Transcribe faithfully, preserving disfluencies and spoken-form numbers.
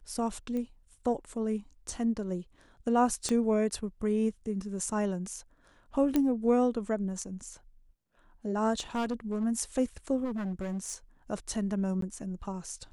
Softly, thoughtfully, tenderly, the last two words were breathed into the silence, holding a world of reminiscence. A large-hearted woman's faithful remembrance of tender moments in the past.